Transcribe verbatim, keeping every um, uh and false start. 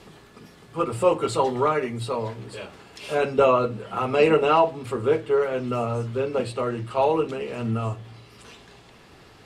put a focus on writing songs. Yeah. And uh, I made an album for Victor, and uh, then they started calling me, and uh,